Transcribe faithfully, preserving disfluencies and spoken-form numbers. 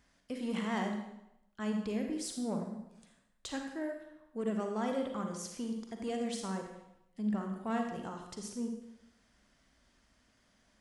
If you had, I dare be sworn, Tucker would have alighted on his feet at the other side and gone quietly off to sleep.